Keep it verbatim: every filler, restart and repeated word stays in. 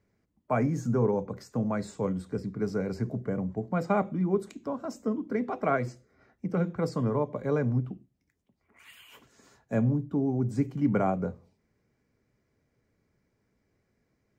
países da Europa que estão mais sólidos, que as empresas aéreas recuperam um pouco mais rápido, e outros que estão arrastando o trem para trás. Então a recuperação na Europa ela é muito, é muito desequilibrada.